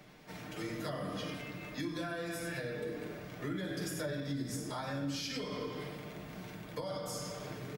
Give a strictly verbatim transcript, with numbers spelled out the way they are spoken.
to encourage you. You guys had brilliantest ideas, I am sure, but